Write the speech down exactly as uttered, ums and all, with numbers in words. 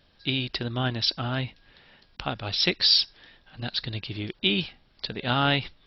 e to the minus I pi by six, and that's going to give you e to the I